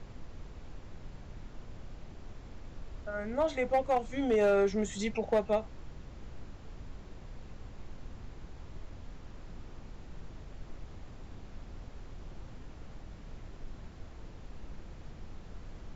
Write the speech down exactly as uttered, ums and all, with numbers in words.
Euh, non, je l'ai pas encore vu, mais euh, je me suis dit pourquoi pas.